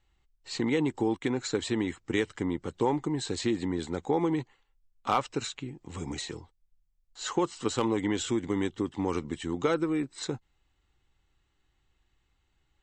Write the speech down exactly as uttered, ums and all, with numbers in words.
Семья Николкиных со всеми их предками и потомками, соседями и знакомыми — авторский вымысел. Сходство со многими судьбами тут, может быть, и угадывается.